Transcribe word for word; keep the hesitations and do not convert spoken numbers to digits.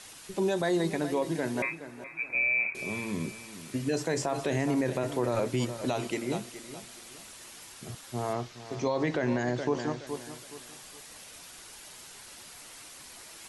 तुमने भाई वही कहना जॉब ही करना है, बिजनेस का हिसाब तो है नहीं मेरे पास थोड़ा अभी फिलहाल के लिए। हाँ, तो जॉब ही करना है सोच रहा हूँ।